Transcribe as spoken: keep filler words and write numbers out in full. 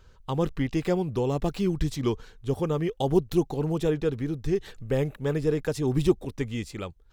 আমার পেটে কেমন দলা পাকিয়ে উঠেছিল যখন আমি অভদ্র কর্মচারীটার বিরুদ্ধে ব্যাঙ্ক ম্যানেজারের কাছে অভিযোগ করতে গিয়েছিলাম।